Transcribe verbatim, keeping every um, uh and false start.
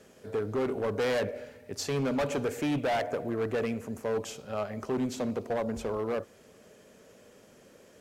they're good or bad. It seemed that much of the feedback that we were getting from folks, uh, including some departments that were